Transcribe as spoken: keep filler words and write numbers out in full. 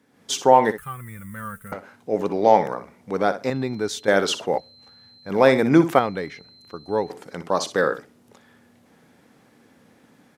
strong economy in America over the long run without ending this status quo and laying a new foundation for growth and prosperity.